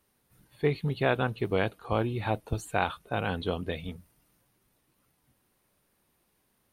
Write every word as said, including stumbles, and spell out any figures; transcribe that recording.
فکر میکردم که باید کاری حتی سختتر انجام دهیم.